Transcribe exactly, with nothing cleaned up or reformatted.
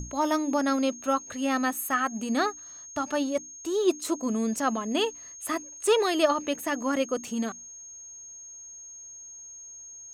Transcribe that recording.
पलङ बनाउने प्रक्रियामा साथ दिन तपाईँ यति इच्छुक हुनुहुन्छ भन्ने साँच्चै मैले अपेक्षा गरेको थिइनँ।